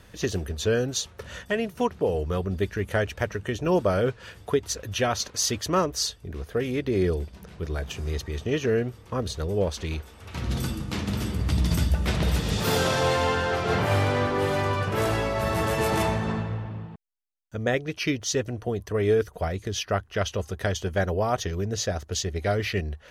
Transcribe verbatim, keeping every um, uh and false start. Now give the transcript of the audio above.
concerns. And in football, Melbourne Victory coach Patrick Kusnorbo quits just six months into a three-year deal. With lads from the S B S Newsroom, I'm Snella Wasti. A magnitude seven point three earthquake has struck just off the coast of Vanuatu in the South Pacific Ocean.